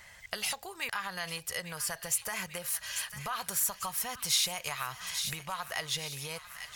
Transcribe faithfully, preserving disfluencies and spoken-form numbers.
الحكومة أعلنت أنه ستستهدف بعض الثقافات الشائعة ببعض الجاليات